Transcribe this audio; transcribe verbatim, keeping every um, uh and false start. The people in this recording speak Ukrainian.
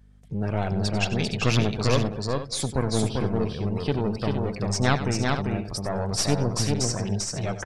Нереально смішний. І кожен епізод, епізод супер винахідливий. Винахідливий в тому, як він знятий, знятий, поставив світло, світло, світло.